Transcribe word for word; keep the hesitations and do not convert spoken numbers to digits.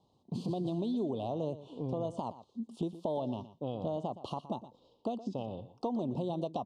มันยังไม่อยู่แล้วเลยโทรศัพท์ฟลิปโฟนอ่ะโทรศัพท์พับอ่ะก็ก็เหมือนพยายามจะกลับ